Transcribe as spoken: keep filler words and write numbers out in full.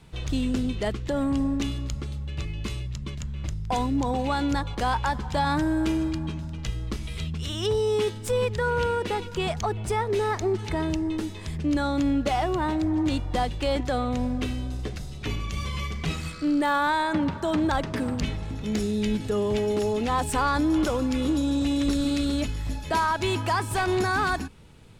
気だと思わなかった。一度だけお茶なんか飲んではみたけど、なんとなく二度が三度に度重なって